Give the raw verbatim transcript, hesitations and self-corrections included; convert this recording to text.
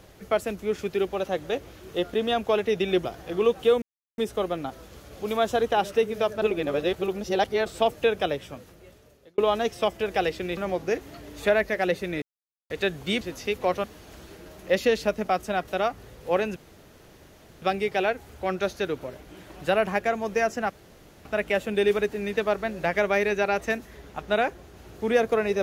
Percent pure সুতির উপরে থাকবে এই প্রিমিয়াম কোয়ালিটি দিল্লি ব্লা, এগুলো কেউ মিস করবেন না। পূর্ণিমা শাড়িতে আসলেই কিন্তু আপনারা কিনে নেবে যেগুলো কিন্তু সেলা কেয়ার সফটের কালেকশন, এগুলো অনেক সফটের কালেকশন, এর মধ্যে সেরা একটা কালেকশন নিয়ে এটা ডিপ কটন এসের সাথে পাচ্ছেন আপনারা অরেঞ্জ বাঙ্গি কালার কন্ট্রাস্টের উপরে। যারা ঢাকার মধ্যে আছেন আপনারা ক্যাশ অন ডেলিভারিতে নিতে পারবেন, ঢাকার বাইরে যারা আছেন আপনারা কুরিয়ার করে নিতে